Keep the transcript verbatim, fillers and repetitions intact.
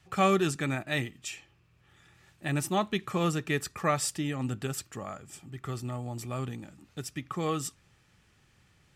code is going to age. And it's not because it gets crusty on the disk drive because no one's loading it. It's because